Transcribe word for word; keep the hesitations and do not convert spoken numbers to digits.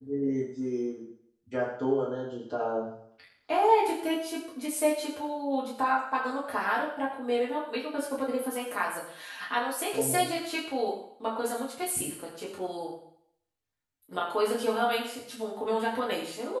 De de de à toa, né, de estar É, de ter tipo de ser tipo, de estar pagando caro pra comer a mesma mesma coisa que eu poderia fazer em casa. A não ser que Uhum. seja, tipo, uma coisa muito específica, tipo uma coisa que eu realmente tipo, comer um japonês. Eu não